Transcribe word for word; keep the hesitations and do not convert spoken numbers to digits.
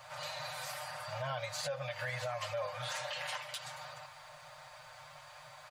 Now I need seven degrees on the nose.